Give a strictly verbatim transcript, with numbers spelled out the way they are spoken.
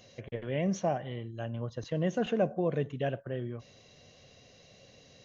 que venza, eh, la negociación esa yo la puedo retirar previo.